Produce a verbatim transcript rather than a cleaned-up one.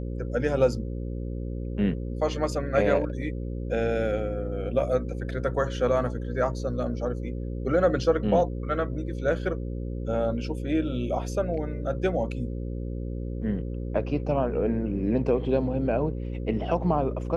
تبقى ليها لازمة. ما إمم. ينفعش مثلًا آجي آآ أقول إيه، آآ لأ أنت فكرتك وحشة، لأ أنا فكرتي أحسن، لأ مش عارف إيه، كلّنا بنشارك إمم. بعض، كلّنا بنيجي في الآخر آآ نشوف إيه الأحسن ونقدّمه أكيد. إمم. أكيد طبعًا ال اللي أنت قُلته ده مهم أوي، الحُكم على الأفكار